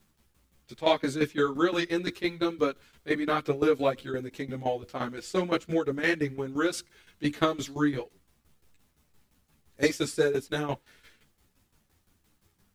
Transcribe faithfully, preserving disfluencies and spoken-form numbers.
To talk as if you're really in the kingdom, but maybe not to live like you're in the kingdom all the time. It's so much more demanding when risk becomes real. Asa said it's now